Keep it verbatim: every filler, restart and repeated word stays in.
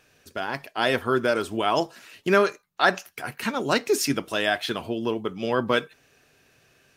back. I have heard that as well. You know, I'd I kind of like to see the play action a whole little bit more, but